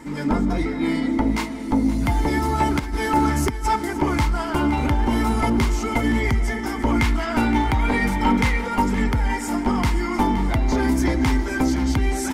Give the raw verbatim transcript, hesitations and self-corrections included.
не надоели. Родила, родила, сердце мне больно, родила душу и этим довольна. Боли внутри, но взлетай со мною, как же тебе дальше жизнь?